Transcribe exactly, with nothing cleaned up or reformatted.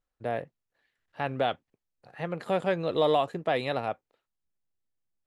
ได้หั่นแบบให้มันค่อยๆเลาะๆขึ้นไปอย่างเงี้ยเหรอครับ